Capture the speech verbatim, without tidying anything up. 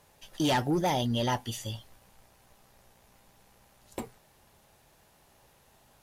y aguda en el ápice.